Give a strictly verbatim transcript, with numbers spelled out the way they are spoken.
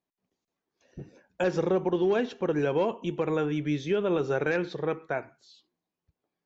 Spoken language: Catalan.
Es reprodueix per llavor i per la divisió de les arrels reptants.